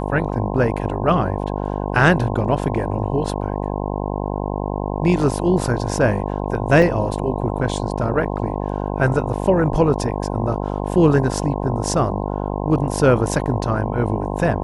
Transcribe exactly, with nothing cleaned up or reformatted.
Franklin Blake had arrived and had gone off again on horseback. Needless also to say that they asked awkward questions directly, and that the foreign politics and the falling asleep in the sun wouldn't serve a second time over with them.